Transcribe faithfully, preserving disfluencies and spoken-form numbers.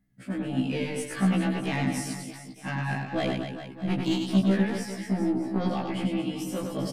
for me is coming up against uh, like the gatekeepers who hold opportunities so close